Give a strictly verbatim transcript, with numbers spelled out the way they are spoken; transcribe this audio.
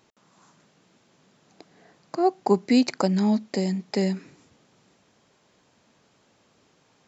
как купить канал тнт